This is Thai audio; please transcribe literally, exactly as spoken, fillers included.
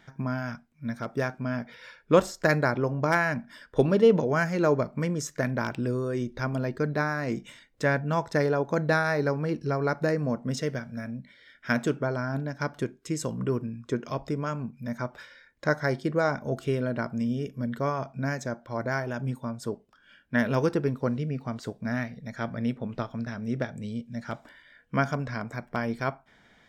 มากนะครับยากมากลดสแตนดาร์ดลงบ้างผมไม่ได้บอกว่าให้เราแบบไม่มีสแตนดาร์ดเลยทำอะไรก็ได้จะนอกใจเราก็ได้เราไม่เรารับได้หมดไม่ใช่แบบนั้นหาจุดบาลานซ์นะครับจุดที่สมดุลจุดออปติมัมนะครับถ้าใครคิดว่าโอเคระดับนี้มันก็น่าจะพอได้แล้วมีความสุขนะเราก็จะเป็นคนที่มีความสุขง่ายนะครับอันนี้ผมตอบคำถามนี้แบบนี้นะครับมาคำถามถัดไปครับ